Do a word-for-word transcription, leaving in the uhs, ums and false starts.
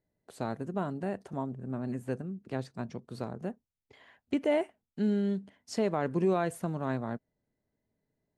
Güzel dedi. Ben de tamam dedim, hemen izledim. Gerçekten çok güzeldi. Bir de ım, şey var, Blue Eye Samurai var.